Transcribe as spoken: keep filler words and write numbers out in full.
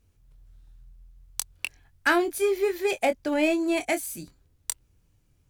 Aŋuti vivi etɔ̃e nye esi.